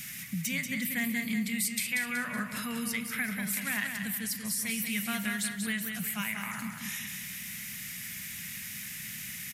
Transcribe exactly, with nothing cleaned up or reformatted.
Did the defendant induce terror or pose a credible threat to the physical safety of others with a firearm?